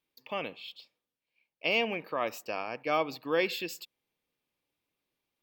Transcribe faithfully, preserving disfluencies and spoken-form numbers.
punished. And when Christ died, God was gracious to